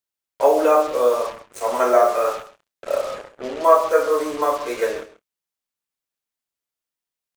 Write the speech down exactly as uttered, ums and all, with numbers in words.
අවුලක් සමහරවිට උන්මත්තක වීමක් කියන්නේ